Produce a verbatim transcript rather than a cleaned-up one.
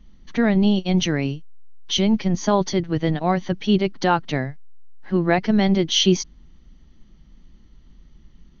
After a knee injury, Jin consulted with an orthopedic doctor, who recommended she